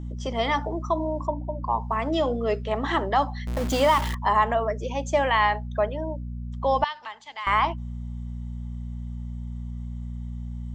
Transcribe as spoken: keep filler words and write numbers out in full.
chị thấy là cũng không không không có quá nhiều người kém hẳn đâu. Thậm chí là ở Hà Nội bọn chị hay trêu là có những cô bác bán trà đá ấy,